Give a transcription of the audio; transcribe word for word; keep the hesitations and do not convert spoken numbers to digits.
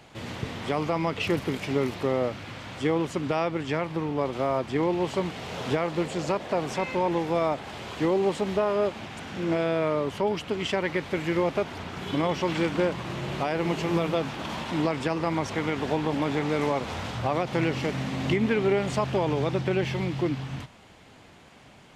жалдама киши өлтүрүүчүлөргө же болбосо дагы бир жардырууларга же болбосо жардыруучу заттарды сатып алууга же болбосо дагы согуштук иш аракеттер жүрүп атат. Мына ошол жерде айрым учурларда булар жалдама аскерлерди колдонгон жерлери бар. Ага төлөшөт. Кимдир бирөөнү сатып алууга да төлөшү мүмкүн.